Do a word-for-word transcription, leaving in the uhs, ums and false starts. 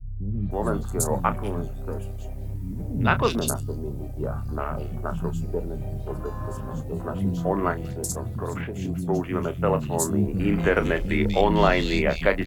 slovenského akademického. Ako sme nastavení ja na našou kybernetikou bezpečnosťou, s našim online svetom, skoro všetkým používame telefóny, internety, online a kade